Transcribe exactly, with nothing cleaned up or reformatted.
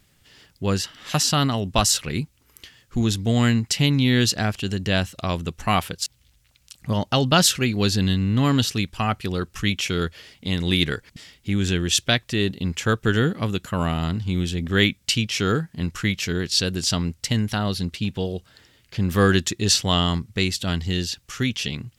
was Hassan al-Basri, who was born ten years after the death of the prophets. Well, al-Basri was an enormously popular preacher and leader. He was a respected interpreter of the Quran. He was a great teacher and preacher. It's said that some ten thousand people converted to Islam based on his preaching.